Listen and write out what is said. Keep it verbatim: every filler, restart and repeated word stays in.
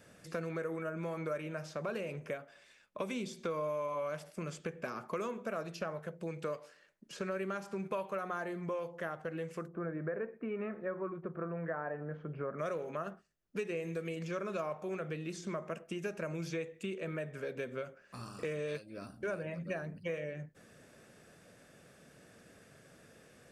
Sta numero uno al mondo Aryna Sabalenka. Ho visto, è stato uno spettacolo, però diciamo che appunto sono rimasto un po' con l'amaro in bocca per l'infortunio di Berrettini e ho voluto prolungare il mio soggiorno a Roma, vedendomi il giorno dopo una bellissima partita tra Musetti e Medvedev. Ah, E bella, bella, effettivamente bella. anche